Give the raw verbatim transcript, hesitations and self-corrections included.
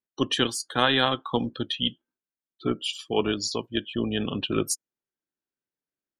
Butyrskaya competed for the Soviet Union until its